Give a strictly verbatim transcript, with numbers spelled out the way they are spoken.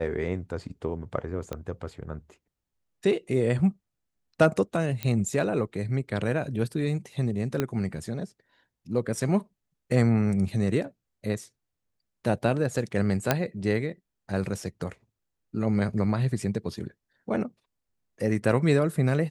de ventas y todo, me parece bastante apasionante. Sí, y es un tanto tangencial a lo que es mi carrera. Yo estudié ingeniería en telecomunicaciones. Lo que hacemos en ingeniería es tratar de hacer que el mensaje llegue al receptor lo, me- lo más eficiente posible. Bueno, editar un video al final es